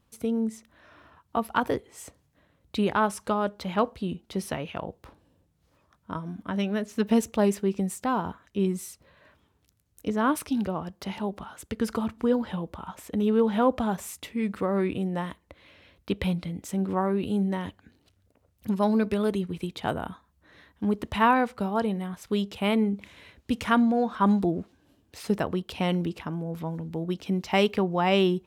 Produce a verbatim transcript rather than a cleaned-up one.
things of others? Do you ask God to help you to say help? Um, I think that's the best place we can start, is, is asking God to help us, because God will help us, and he will help us to grow in that dependence and grow in that vulnerability with each other. And with the power of God in us, we can become more humble so that we can become more vulnerable. We can take away